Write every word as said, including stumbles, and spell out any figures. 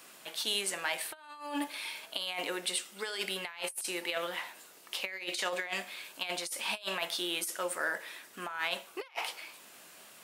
my keys and my phone, and it would just really be nice to be able to carry children and just hang my keys over my neck.